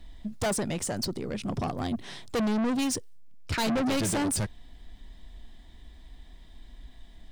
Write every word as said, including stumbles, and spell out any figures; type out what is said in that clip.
doesn't make sense with the original plotline. The new movies kind of make sense. Tech-